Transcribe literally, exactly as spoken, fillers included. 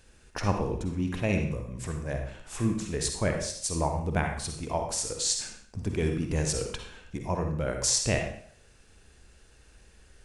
troubled to reclaim them from their fruitless quests along the banks of the Oxus, the Gobi Desert, the Orenburg steppe.